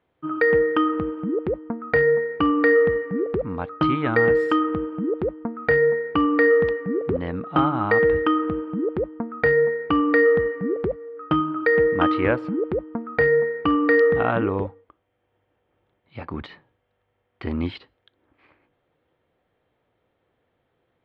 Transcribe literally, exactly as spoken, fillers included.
Matthias, nimm ab. Matthias? Hallo? Ja gut, denn nicht?